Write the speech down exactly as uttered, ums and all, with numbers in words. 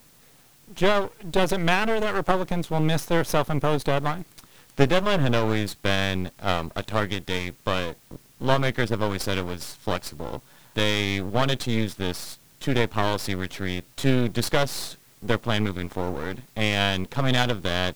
Joe, does it matter that Republicans will miss their self-imposed deadline? The deadline had always been um, a target date, but lawmakers have always said it was flexible. They wanted to use this two-day policy retreat to discuss their plan moving forward. And coming out of that,